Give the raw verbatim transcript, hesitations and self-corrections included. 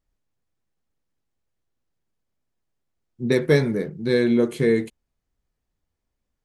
Depende de lo que